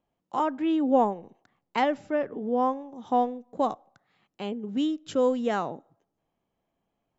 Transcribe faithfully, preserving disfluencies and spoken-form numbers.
Audrey Wong Alfred Wong Hong Kwok and Wee Cho Yaw